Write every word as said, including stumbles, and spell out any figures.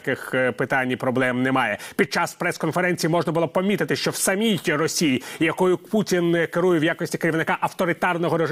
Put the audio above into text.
Таких питань і проблем немає. Під час прес-конференції можна було помітити, що в самій Росії, якою Путін керує в якості керівника авторитарного режиму,